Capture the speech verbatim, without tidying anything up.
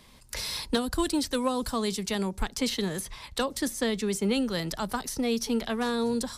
Now, according to the Royal College of General Practitioners, doctors' surgeries in England are vaccinating around